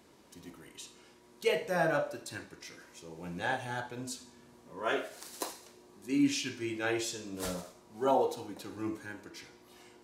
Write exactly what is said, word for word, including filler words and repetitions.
degrees. Get that up to temperature. So when that happens, all right, these should be nice and uh, relatively to room temperature.